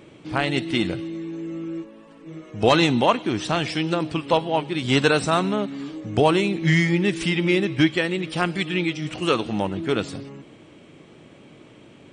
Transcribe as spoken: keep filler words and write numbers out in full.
paynetdinglar. Boling bor-ku, sen shundan pul topib olib kelib yedirasanmi? Boling uyingni, firmangni, do'koningni, kompyuteringgacha yutqizadi xumodan, ko'rasan.